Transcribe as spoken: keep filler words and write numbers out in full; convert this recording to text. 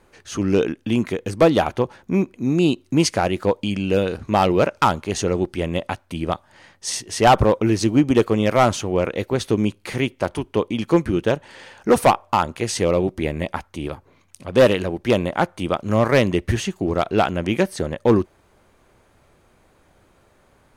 sul link sbagliato, mi, mi scarico il malware anche se ho la V P N attiva. Se apro l'eseguibile con il ransomware e questo mi critta tutto il computer, lo fa anche se ho la V P N attiva. Avere la V P N attiva non rende più sicura la navigazione o l'utilizzo.